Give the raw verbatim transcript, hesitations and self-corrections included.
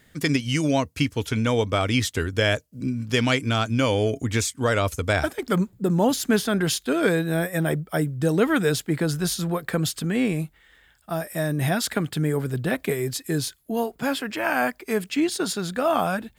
Something that you want people to know about Easter that they might not know just right off the bat? I think the the most misunderstood, uh, and I, I deliver this because this is what comes to me uh, and has come to me over the decades, is, well, Pastor Jack, if Jesus is God,